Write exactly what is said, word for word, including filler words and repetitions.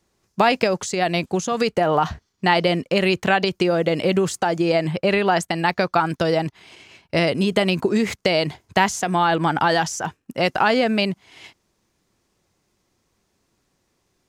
vaikeuksia niin kuin sovitella näiden eri traditioiden edustajien, erilaisten näkökantojen, niitä niin kuin yhteen tässä maailman ajassa. Et aiemmin